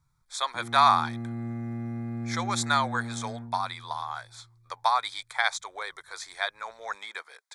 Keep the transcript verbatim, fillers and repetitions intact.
Some have died. Show us now where his old body lies, the body he cast away because he had no more need of it.